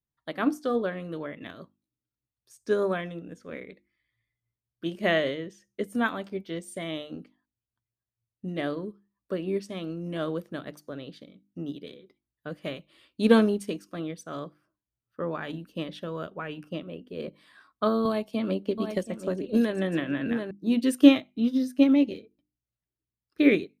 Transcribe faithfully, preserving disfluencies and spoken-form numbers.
Like, I'm still learning the word no. Still learning this word. Because it's not like you're just saying no, but you're saying no with no explanation needed. Okay? You don't need to explain yourself for why you can't show up, why you can't make it. Oh, I can't make it because X Y Z. No, no, no, no, no. You just can't, you just can't make it. Period.